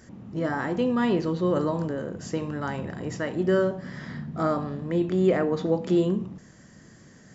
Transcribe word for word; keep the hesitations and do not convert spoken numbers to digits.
ya I think mine is also along the same line lah it's like either um maybe I was walking